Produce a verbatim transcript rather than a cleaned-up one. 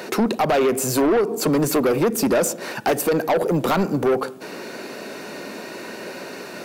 tut aber jetzt so, zumindest suggeriert sie das, als wenn auch in Brandenburg